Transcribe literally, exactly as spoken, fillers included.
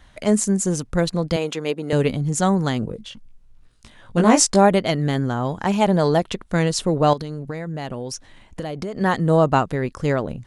Instances of personal danger may be noted in his own language. When I started at Menlo, I had an electric furnace for welding rare metals that I did not know about very clearly.